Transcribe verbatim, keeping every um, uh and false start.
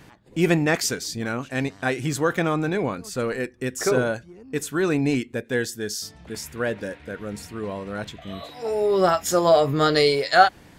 even Nexus, you know, and he, I, he's working on the new one. So it, it's cool. uh, it's really neat that there's this this thread that that runs through all the Ratchet games. Oh, that's a lot of money. Uh